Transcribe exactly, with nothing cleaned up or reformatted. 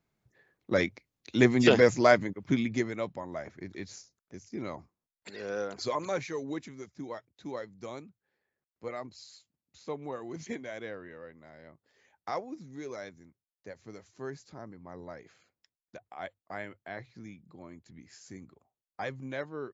like living your best life and completely giving up on life. It, it's it's you know. Yeah. So I'm not sure which of the two I, two I've done, but I'm s- somewhere within that area right now. You know? I was realizing that for the first time in my life that I I am actually going to be single. I've never